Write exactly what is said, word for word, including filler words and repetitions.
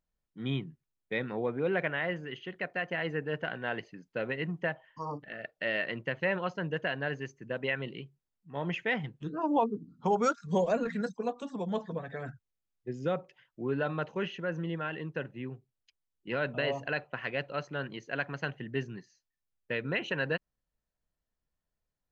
مين؟ فاهم؟ هو بيقول لك انا عايز الشركه بتاعتي عايزه داتا اناليسيز. طب انت اه. آه آه انت فاهم اصلا داتا اناليسيست ده بيعمل ايه؟ ما هو مش فاهم. لا هو هو بيطلب، هو قال لك الناس كلها بتطلب، اما اطلب انا كمان. بالظبط. ولما تخش بقى زميلي مع الانترفيو، يقعد بقى اه. يسالك في حاجات، اصلا يسالك مثلا في البيزنس. طيب ماشي، انا